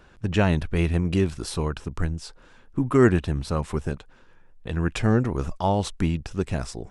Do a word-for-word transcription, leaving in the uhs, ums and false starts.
The giant bade him give the sword to the prince, who girded himself with it, and returned with all speed to the castle.